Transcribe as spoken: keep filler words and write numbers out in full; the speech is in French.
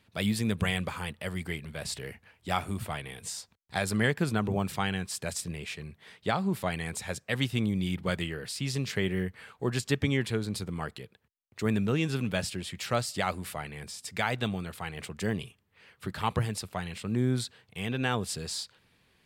by using the brand behind every great investor, Yahoo Finance. As America's number one finance destination, Yahoo Finance has everything you need, whether you're a seasoned trader or just dipping your toes into the market. Join the millions of investors who trust Yahoo Finance to guide them on their financial journey. For comprehensive financial news and analysis,